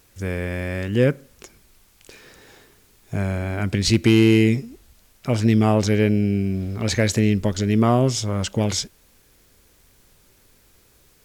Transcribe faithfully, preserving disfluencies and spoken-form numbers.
de llet. Eh, en principi els animals eren... les cases tenien pocs animals, els quals